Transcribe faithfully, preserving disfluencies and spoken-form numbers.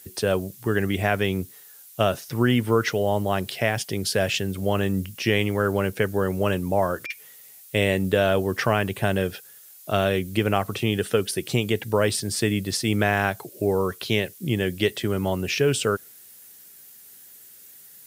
It, uh, we're going to be having uh, three virtual online casting sessions, one in January, one in February, and one in March. And uh, we're trying to kind of uh, give an opportunity to folks that can't get to Bryson City to see Mac or can't, you know, get to him on the show circuit.